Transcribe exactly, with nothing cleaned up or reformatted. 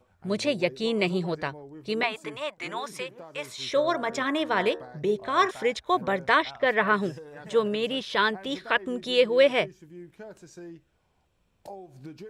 मुझे यकीन नहीं होता कि मैं इतने दिनों से इस शोर मचाने वाले बेकार फ्रिज को बर्दाश्त कर रहा हूँ, जो मेरी शांति खत्म किए हुए है।